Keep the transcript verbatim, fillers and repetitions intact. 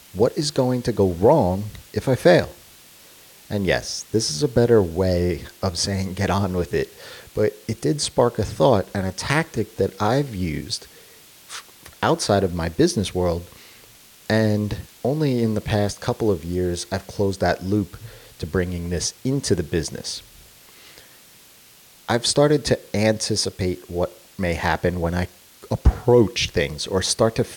what is going to go wrong if I fail? And yes, this is a better way of saying get on with it, but it did spark a thought and a tactic that I've used outside of my business world, and only in the past couple of years I've closed that loop to bringing this into the business. I've started to anticipate what may happen when I approach things or start to